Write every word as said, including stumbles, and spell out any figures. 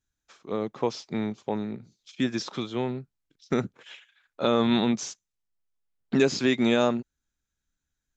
äh, Kosten von viel Diskussion. Ähm, und deswegen, ja,